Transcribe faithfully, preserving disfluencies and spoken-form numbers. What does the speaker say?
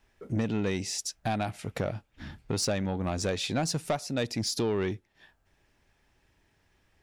Middle East and Africa for the same organization. That's a fascinating story.